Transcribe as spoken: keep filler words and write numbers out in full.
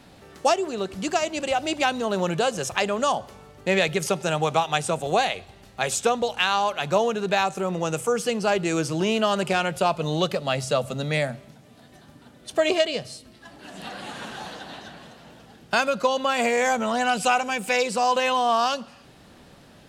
Why do we look? Do you got anybody? Maybe I'm the only one who does this. I don't know. Maybe I give something about myself away. I stumble out, I go into the bathroom, and one of the first things I do is lean on the countertop and look at myself in the mirror. It's pretty hideous. I haven't combed my hair, I've been laying on the side of my face all day long.